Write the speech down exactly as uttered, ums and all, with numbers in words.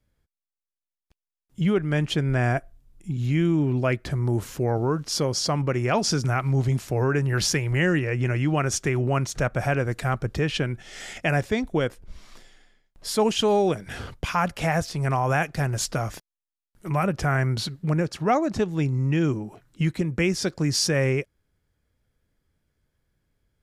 You had mentioned that you like to move forward, so somebody else is not moving forward in your same area. You know, you want to stay one step ahead of the competition. And I think with social and podcasting and all that kind of stuff, a lot of times when it's relatively new, you can basically say,